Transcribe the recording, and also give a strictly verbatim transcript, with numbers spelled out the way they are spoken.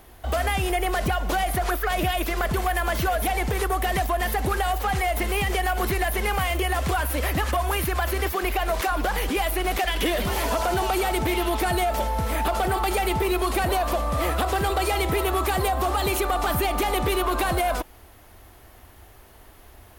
Banaina ni matia brace we fly high fi matunga na mashozi yani pili bukalevo na sekula ofanete ni ende la mutila sinema ende la pasi nepo mwizi basi nifunika no kamba yes ni kana hapa nomba yani pili bukalevo hapa nomba yani pili bukalevo hapa nomba yani pili bukalevo balishi bapa zedi yani pili bukalevo